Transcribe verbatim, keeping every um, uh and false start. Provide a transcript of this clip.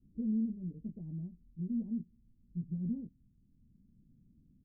พรุ่งนี้มันเป็นเหนือประจานนะรู้หรือยังหยุดยาด้วย